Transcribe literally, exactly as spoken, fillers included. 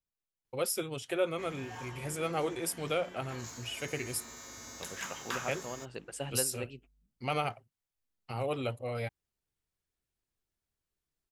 وبس المشكله ان انا ال- الجهاز اللي انا هقول اسمه ده انا م- مش فاكر اسمه. طب اشرحوا لي حلو. حتى وانا هتبقى سهل بس انزل اجيبه. ما انا هقول لك اه يعني.